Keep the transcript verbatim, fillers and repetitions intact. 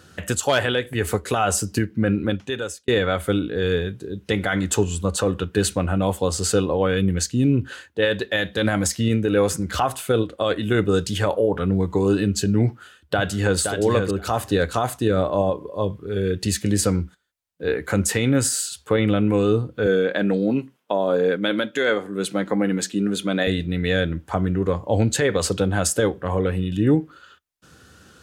Det tror jeg heller ikke, vi har forklaret så dybt, men, men det, der sker i hvert fald øh, dengang i to tusind og tolv, da Desmond han offrede sig selv over ind i maskinen, det er, at den her maskine, det laver sådan en kraftfelt, og i løbet af de her år, der nu er gået indtil nu, der er de her stråler de her... blevet kraftigere og kraftigere, og, og øh, de skal ligesom øh, containes på en eller anden måde øh, af nogen, og øh, man, man dør i hvert fald, hvis man kommer ind i maskinen, hvis man er i den i mere end et par minutter, og hun taber så den her stav, der holder hende i live.